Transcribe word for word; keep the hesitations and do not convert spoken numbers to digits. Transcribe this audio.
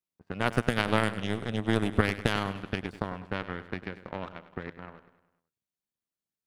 And that's the thing I learned when you when you really break down the biggest songs ever. They just all have great melody.